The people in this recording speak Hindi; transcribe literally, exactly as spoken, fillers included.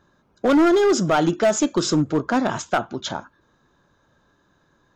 उन्होंने उस बालिका से कुसुमपुर का रास्ता पूछा।